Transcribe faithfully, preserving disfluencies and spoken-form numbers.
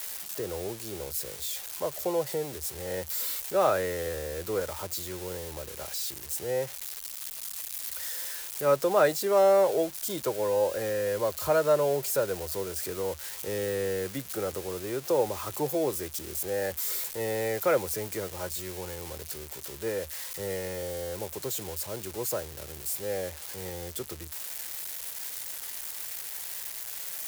での荻野選手、まあ、この辺ですねが、えー、どうやらはちじゅうごねん生まれらしいですね。であとまあ一番大きいところ、えーまあ、体の大きさでもそうですけど、えー、ビッグなところで言うと、まあ、白鵬関ですね、えー、彼もせんきゅうひゃくはちじゅうごねん生まれということで、えーまあ、今年もさんじゅうごさいになるんですね。えー、ちょっとびっ